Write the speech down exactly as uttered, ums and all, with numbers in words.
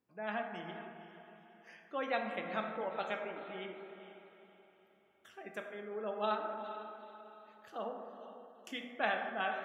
ด้านนี้ก็ยังเห็นทำตัวปกติดีใครจะไปรู้แล้วว่าเขาคิดแบบนั้น